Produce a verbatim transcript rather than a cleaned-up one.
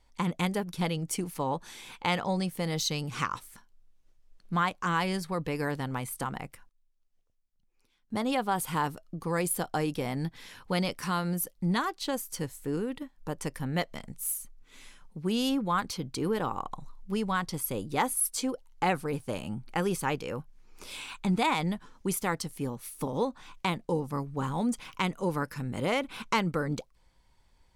and end up getting too full and only finishing half. My eyes were bigger than my stomach. Many of us have große Augen when it comes not just to food, but to commitments. We want to do it all. We want to say yes to everything. At least I do. And then we start to feel full and overwhelmed and overcommitted and burned